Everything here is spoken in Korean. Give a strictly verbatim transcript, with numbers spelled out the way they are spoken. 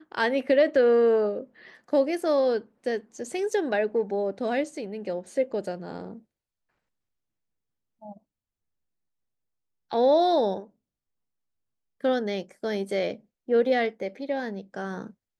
아니 그래도 거기서 진짜 진짜 생존 말고 뭐 더 할 수 있는 게 없을 거잖아. 어, 그러네. 그건 이제 요리할 때 필요하니까.